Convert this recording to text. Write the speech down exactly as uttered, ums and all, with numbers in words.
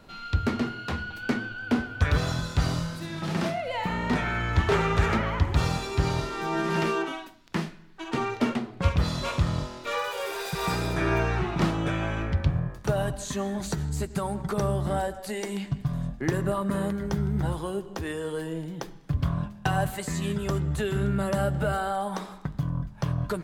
Pas de chance, c'est encore raté. Le barman m'a repéré, a fait signe aux deux mal à barre, comme